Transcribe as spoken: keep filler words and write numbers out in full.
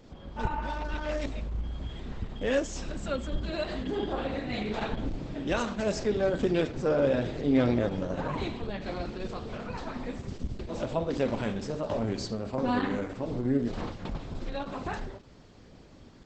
Yes. Sånn som du var i din egen verden. Ja, jeg skulle finne ut uh, inngangen. Uh. Imponert av at du fant det, faktisk. Jeg fant ikke på hjemmesiden av Ahus, men jeg fant det på Google. Vil du ha kaffe?